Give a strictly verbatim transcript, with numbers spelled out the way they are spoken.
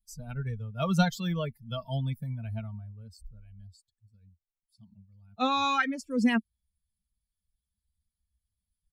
Saturday, though. That was actually, like, the only thing that I had on my list that I missed. because I something overlapped. Oh, I missed Roseanne.